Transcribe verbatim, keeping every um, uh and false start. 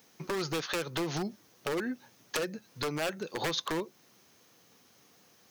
compose des frères Davout, Paul, Ted, Donald, Roscoe